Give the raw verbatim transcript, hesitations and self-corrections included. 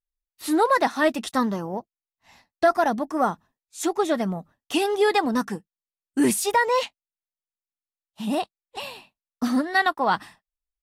角まで生えてきたんだよ。だから僕は織女でも剣牛でもなく牛だね。え？女の子は